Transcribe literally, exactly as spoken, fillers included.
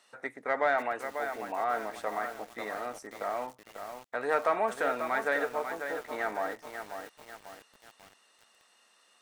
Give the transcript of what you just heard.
Tem que trabalhar mais trabalhar um pouco mais, mais, mostrar mais confiança e tal. Ela já tá mostrando, mas ainda falta um pouquinho a mais.